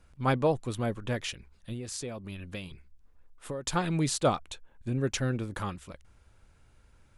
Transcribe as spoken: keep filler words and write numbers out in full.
My bulk was my protection, and he assailed me in vain. For a time we stopped, then returned to the conflict.